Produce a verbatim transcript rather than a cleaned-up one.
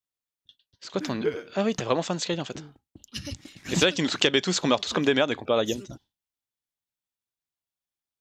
C'est quoi ton ah oui, tu es vraiment fan de Sky en fait. Et c'est vrai qu'ils nous cabait tous, qu'on meurt tous comme des merdes et qu'on perd la game.